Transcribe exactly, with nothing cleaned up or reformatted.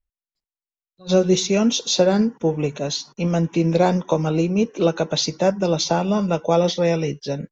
Les audicions seran públiques i mantindran com a límit la capacitat de la sala en la qual es realitzen.